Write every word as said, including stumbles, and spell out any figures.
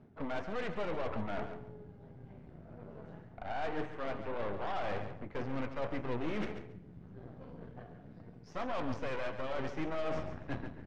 Welcome, Matt. Somebody for the welcome, Matt. At your front door. Why? Because you want to tell people to leave? Some of them say that, though. Have you seen those?